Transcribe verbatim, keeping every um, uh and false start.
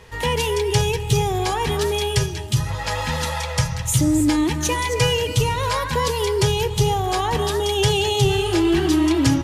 सोना चांदी क्या करेंगे प्यार में।